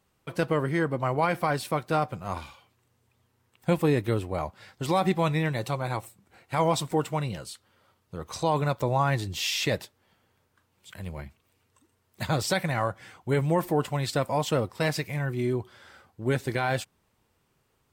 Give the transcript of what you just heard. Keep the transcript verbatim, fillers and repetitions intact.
fucked up over here, but my Wi-Fi's fucked up, and oh, hopefully it goes well. There's a lot of people on the internet talking about how how awesome four twenty is. They're clogging up the lines and shit. Anyway, now the second hour, we have more four twenty stuff. Also have a classic interview with the guys